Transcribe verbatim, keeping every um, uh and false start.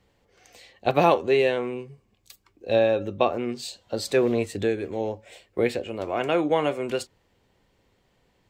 About the um uh the buttons, I still need to do a bit more research on that. But I know one of them just